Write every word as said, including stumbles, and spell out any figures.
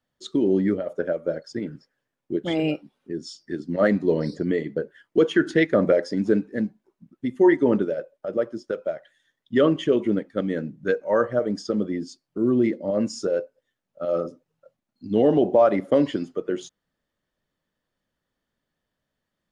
school, you have to have vaccines, which right. uh, is is mind-blowing to me. But what's your take on vaccines? And and before you go into that, I'd like to step back. Young children that come in that are having some of these early onset uh, normal body functions, but there's